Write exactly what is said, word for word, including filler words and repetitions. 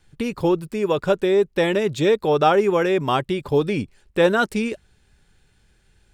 માટી ખોદતી વખતે, તેણે જે કોદાળી વડે માટી ખોદી, તેનાથી